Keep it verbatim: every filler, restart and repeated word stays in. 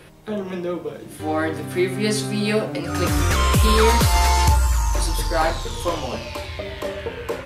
for the previous video and click here to subscribe for more.